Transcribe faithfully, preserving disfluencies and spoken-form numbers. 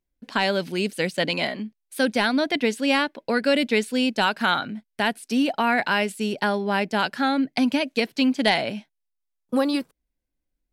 A pile of leaves are setting in. So download the Drizzly app or go to drizzly dot com. That's D R I Z L Y dot com and get gifting today. When you